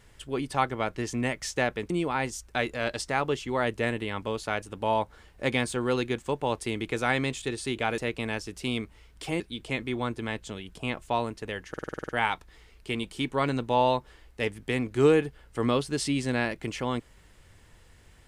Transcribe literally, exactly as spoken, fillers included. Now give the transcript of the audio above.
It's what you talk about, this next step, and you I, I, uh, establish your identity on both sides of the ball against a really good football team, because I am interested to see, got to take in as a team, can't, you can't be one-dimensional. You can't fall into their tra trap. Can you keep running the ball? They've been good for most of the season at controlling.